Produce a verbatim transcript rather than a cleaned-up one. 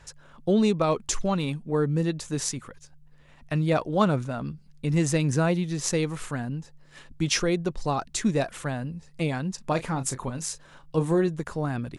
only about twenty were admitted to the secret, and yet one of them, in his anxiety to save a friend, betrayed the plot to that friend and, by consequence, averted the calamity.